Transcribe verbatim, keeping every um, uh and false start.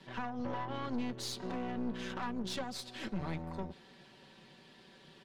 how long it's been. I'm just Michael.